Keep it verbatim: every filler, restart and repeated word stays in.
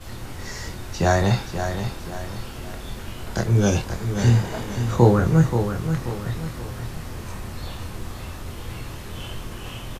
Dài này, dài này, dài này. Tặng người, tặng người. Khổ lắm rồi, khổ lắm rồi, khổ lắm rồi.